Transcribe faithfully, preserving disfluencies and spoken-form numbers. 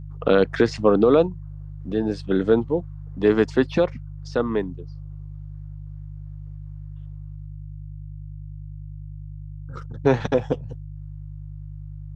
آه، كريستوفر نولان، دينيس فيلفينفو، ديفيد فيتشر، سام مينديز.